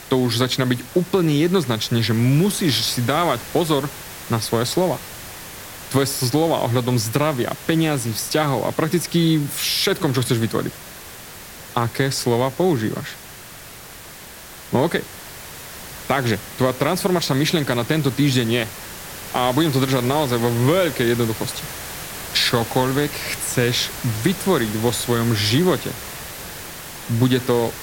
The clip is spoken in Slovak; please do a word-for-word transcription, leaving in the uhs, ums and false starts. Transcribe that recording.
to už začína byť úplne jednoznačne, že musíš si dávať pozor na svoje slova. Tvoje slova ohľadom zdravia, peňazí, vzťahov a prakticky všetkom, čo chceš vytvoriť. Aké slova používaš? No okej. Okay. Takže, tvoja transformačná myšlienka na tento týždeň je, a budem to držať naozaj vo veľkej jednoduchosti, čokoľvek chceš vytvoriť vo svojom živote, bude to